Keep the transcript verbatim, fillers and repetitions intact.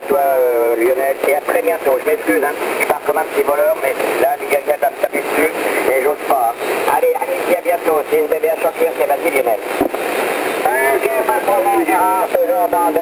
Toi, euh, Lionel, et à très bientôt. Je m'excuse, hein. Je pars comme un petit voleur, mais là, il y a quelqu'un à me taper dessus, et j'ose pas. Allez, allez, à bientôt. Si vous avez à choquer, c'est facile, Lionel. Ok, pas de problème, Gérard, toujours dans